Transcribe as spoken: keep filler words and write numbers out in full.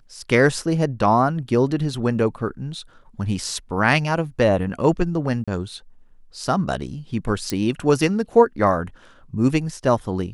Scarcely had dawn gilded his window curtains when he sprang out of bed and opened the windows. Somebody, he perceived, was in the courtyard, moving stealthily.